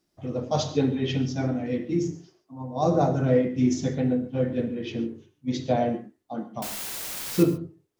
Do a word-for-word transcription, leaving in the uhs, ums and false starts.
are the first generation seven I I Ts. Among all the other I I Ts, second and third generation, we stand on top. So